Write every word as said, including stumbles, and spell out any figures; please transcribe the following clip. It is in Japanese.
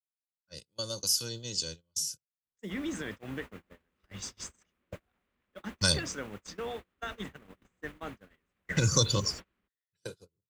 はい。まあ、なんかそういうイメージあります。湯水に飛んでくんだよ、配信室。あっちからしたらもう血の涙のいっせんまんじゃないですか。なるほど。